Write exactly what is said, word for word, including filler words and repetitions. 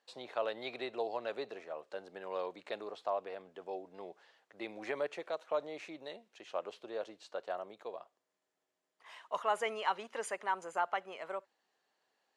Sníh ale nikdy dlouho nevydržel. Ten z minulého víkendu roztál během dvou dnů. Kdy můžeme čekat chladnější dny? Přišla do studia říct Tatiana Míková. Ochlazení a vítr se k nám ze západní Evropy